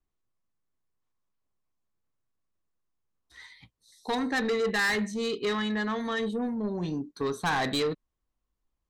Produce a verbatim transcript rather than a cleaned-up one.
Contabilidade eu ainda não manjo muito, sabe? Eu